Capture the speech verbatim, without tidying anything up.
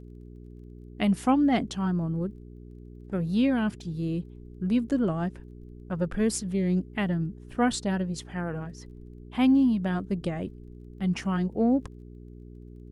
And from that time onward, for year after year, lived the life of a persevering Adam thrust out of his paradise, hanging about the gate and trying all